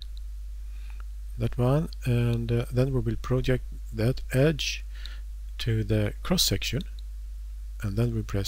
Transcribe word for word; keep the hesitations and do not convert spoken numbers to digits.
that one, and uh, then we will project that edge to the cross section, and then we press